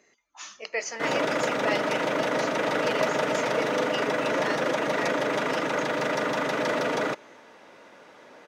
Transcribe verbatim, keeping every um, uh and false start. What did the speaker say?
El personaje principal de algunas de sus novelas es el detective privado Ricardo Flint.